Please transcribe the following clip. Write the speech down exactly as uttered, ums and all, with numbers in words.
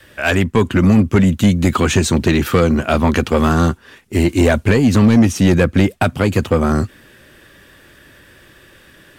à l'époque, le monde politique décrochait son téléphone avant quatre-vingt-un et, et appelait. Ils ont même essayé d'appeler après quatre-vingt-un.